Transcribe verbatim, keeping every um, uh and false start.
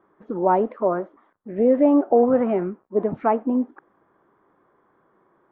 white horse rearing over him with a frightening